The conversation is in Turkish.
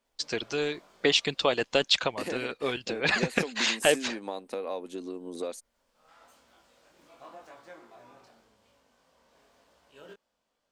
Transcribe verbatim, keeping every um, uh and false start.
Tırdı. Beş gün tuvaletten çıkamadı. Öldü. Evet, ya çok bilinçsiz Hep bir mantar avcılığımız var.